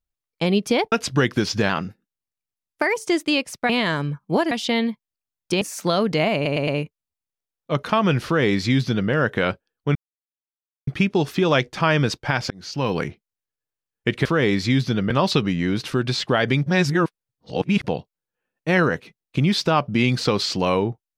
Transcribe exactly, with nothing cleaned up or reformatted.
Any tip? Let's break this down. First is the expression, what expression? Day, slow day. A common phrase used in America when people feel like time is passing slowly. It can phrase used in and also be used for describing people. Eric, can you stop being so slow?